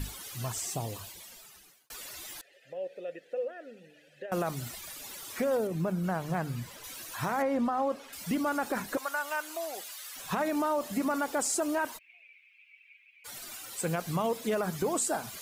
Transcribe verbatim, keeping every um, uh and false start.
masalah. Mau telah ditelan dalam kemenangan. Hai maut, di manakah kemenanganmu? Hai maut, di manakah sengat? Sengat maut ialah dosa.